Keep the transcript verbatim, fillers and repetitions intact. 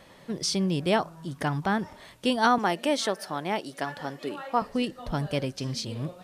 成立了义工班，今后卖继续带领义工团队发挥团结的精神。